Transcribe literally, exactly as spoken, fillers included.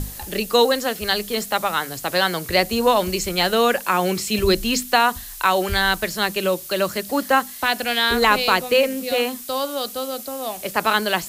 Rick Owens al final, ¿quién está pagando? Está pagando a un creativo, a un diseñador, a un siluetista, a una persona que lo, que lo ejecuta. Patronaje, la patente. Todo, todo, todo. Está pagando las